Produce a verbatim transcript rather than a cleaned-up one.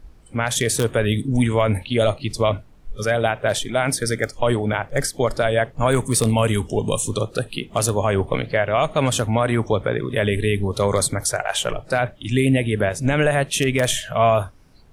másrésztről pedig úgy van kialakítva az ellátási lánc, hogy ezeket hajón át exportálják, a hajók viszont Mariupolból futottak ki. Azok a hajók, amik erre alkalmasak, Mariupol pedig ugye elég régóta orosz megszállás alatt áll. Így lényegében ez nem lehetséges, a